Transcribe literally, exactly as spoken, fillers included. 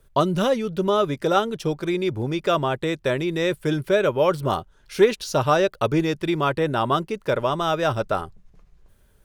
અંધાધૂંધમાં વિકલાંગ છોકરીની ભૂમિકા માટે તેણીને ફિલ્મફેર એવોર્ડ્સમાં શ્રેષ્ઠ સહાયક અભિનેત્રી માટે નામાંકિત કરવામાં આવ્યાં હતાં.